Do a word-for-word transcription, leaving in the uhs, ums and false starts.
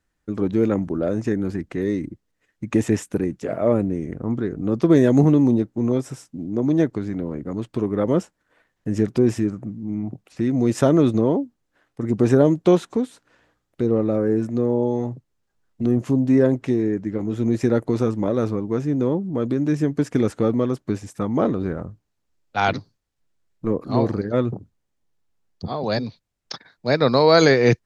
el rollo de la ambulancia y no sé qué, y, y que se estrellaban, y, hombre, nosotros veníamos unos muñecos, unos, no muñecos, sino, digamos, programas, en cierto decir, mm, sí, muy sanos, ¿no? Porque pues eran toscos, pero a la vez no, no infundían que, digamos, uno hiciera cosas malas o algo así, ¿no? Más bien decían pues que las cosas malas pues están mal, o sea, sí, Claro. lo, lo No, real. no, bueno. Bueno, no vale.